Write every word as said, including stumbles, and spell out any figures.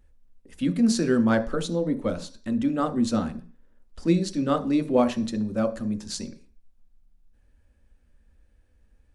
If you consider my personal request and do not resign, please do not leave Washington without coming to see me.